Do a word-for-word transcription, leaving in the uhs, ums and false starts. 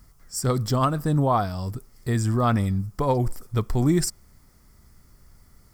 So Jonathan Wild is running both the police